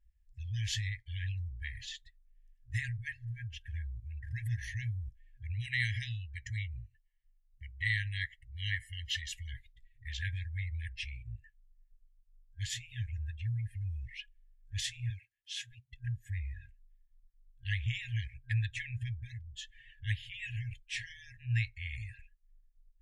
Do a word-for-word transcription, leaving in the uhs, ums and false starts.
the mossy island based. There windwards grew, and rivers rue, and mony a hill between. But day and night my fancy's flecked is ever wi' my Jean. I see her in the dewy flowers, I see her sweet and fair. I hear her in the tuneful birds, I hear her charm the air.